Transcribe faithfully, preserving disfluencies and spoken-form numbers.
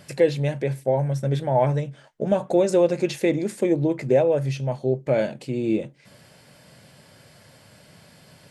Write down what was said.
Músicas, minha performance na mesma ordem. Uma coisa ou outra que eu diferi foi o look dela. Ela vestiu uma roupa que